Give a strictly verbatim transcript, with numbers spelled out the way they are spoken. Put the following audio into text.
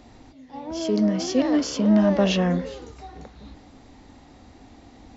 сильно сильно сильно обожаю